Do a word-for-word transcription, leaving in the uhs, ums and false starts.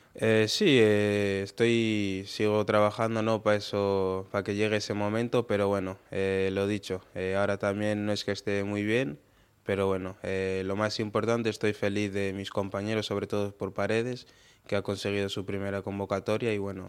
Eh, sí, eh, estoy, sigo trabajando, ¿no? Para eso, para que llegue ese momento, pero bueno, eh, lo dicho, eh, ahora también no es que esté muy bien, pero bueno, eh, lo más importante, estoy feliz de mis compañeros, sobre todo por Paredes, que ha conseguido su primera convocatoria y bueno,